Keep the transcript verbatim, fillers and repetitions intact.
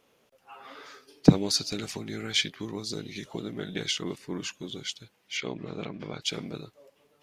تماس تلفنی رشیدپور با زنی که کد ملیاش را به فروش گذاشته: شام ندارم به بچم بدن.